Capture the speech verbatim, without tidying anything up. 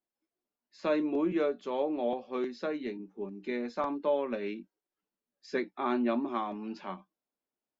細妹約左我去西營盤嘅三多利食晏飲下午茶